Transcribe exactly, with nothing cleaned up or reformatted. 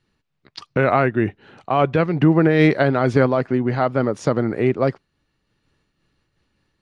I, I agree. Uh, Devin Duvernay and Isaiah Likely, we have them at seven and eight. Like